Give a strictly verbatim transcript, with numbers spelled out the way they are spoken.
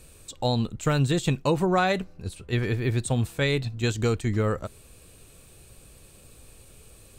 on transition override. It's, if, if, if it's on fade, just go to your... Uh,